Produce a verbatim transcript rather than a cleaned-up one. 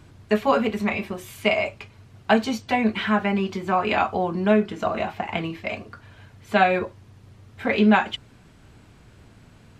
the thought of it doesn't make me feel sick. I just don't have any desire or no desire for anything. So pretty much